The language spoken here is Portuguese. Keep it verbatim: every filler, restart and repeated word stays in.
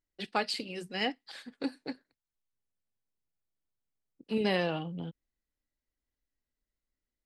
De patins, né? Não, não.